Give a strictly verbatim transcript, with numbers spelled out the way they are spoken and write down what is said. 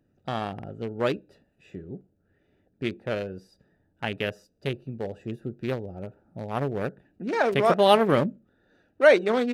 uh, the right shoe, because I guess taking both shoes would be a lot of a lot of work. Yeah, take right. up a lot of room. Right. You only